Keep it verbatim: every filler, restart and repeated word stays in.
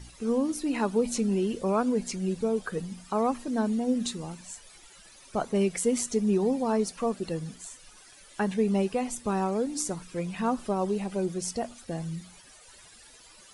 The rules we have wittingly or unwittingly broken are often unknown to us, but they exist in the all-wise providence, and we may guess by our own suffering how far we have overstepped them.